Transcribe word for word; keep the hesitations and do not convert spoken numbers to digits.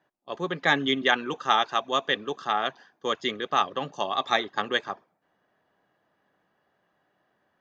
อ๋อ เพื่อเป็นการยืนยันลูกค้าครับว่า เป็นลูกค้าตัวจริงหรือเปล่า ต้องขออภัยอีกครั้งด้วยครับ